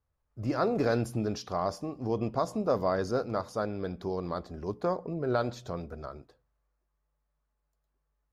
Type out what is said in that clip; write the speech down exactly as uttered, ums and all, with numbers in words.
Die angrenzenden Straßen wurden passenderweise nach seinen Mentoren Martin Luther und Melanchthon benannt.